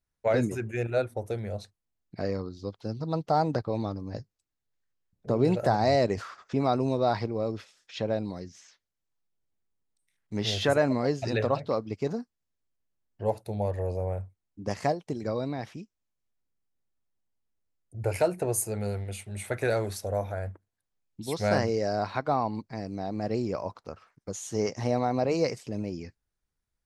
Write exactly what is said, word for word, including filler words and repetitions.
وعز فاطمي. الدين لا الفاطمي اصلا. ايوه بالظبط، انت ما انت عندك اهو معلومات. يا طب ابني انت لا انا. عارف في معلومة بقى حلوة قوي في شارع المعز؟ مش هو في شارع زمان المعز، محل انت رحته هناك؟ قبل كده؟ رحته مره زمان. دخلت الجوامع فيه؟ دخلت بس م- مش مش فاكر قوي الصراحه يعني. بص، اشمعنى؟ هي حاجة عم- معمارية اكتر، بس هي معمارية اسلامية.